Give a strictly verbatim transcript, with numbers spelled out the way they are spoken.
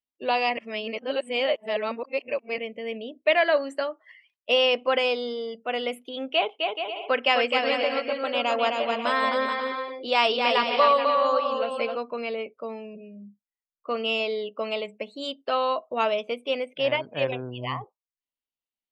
Lo agarré, imagínate, no lo sé, o sea, lo un que creo diferente de mí, pero lo uso eh, por el por el skincare, porque a veces me tengo que poner agua termal y ahí me la pongo y lo seco con el con con el con el espejito, o a veces tienes que ir a la El, universidad. el,